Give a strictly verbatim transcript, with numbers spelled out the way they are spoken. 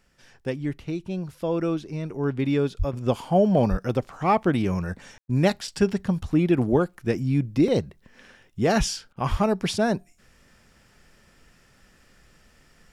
that you're taking photos and or videos of the homeowner or the property owner next to the completed work that you did. Yes, one hundred percent.